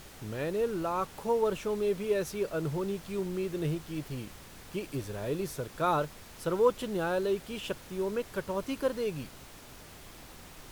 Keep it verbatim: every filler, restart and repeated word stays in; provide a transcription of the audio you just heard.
मैंने लाखों वर्षों में भी ऐसी अनहोनी की उम्मीद नहीं की थी कि इज़रायली सरकार सर्वोच्च न्यायालय की शक्तियों में कटौती कर देगी।